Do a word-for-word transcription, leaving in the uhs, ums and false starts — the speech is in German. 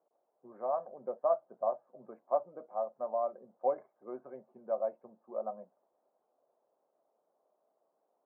Sujan untersagte das, um durch passende Partnerwahl im Volk größeren Kinderreichtum zu erlangen.